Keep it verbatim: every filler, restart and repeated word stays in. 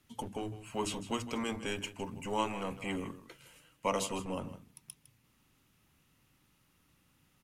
horóscopo fue supuestamente hecho por Joan Napier para su hermano.